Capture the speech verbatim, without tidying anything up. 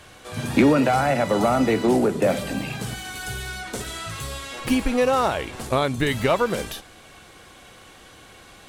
You and I have a rendezvous with destiny. Keeping an eye on big government.